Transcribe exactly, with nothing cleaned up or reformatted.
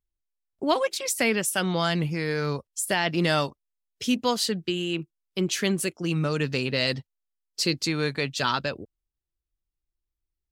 What would you say to someone who said, you know, people should be intrinsically motivated to do a good job at work?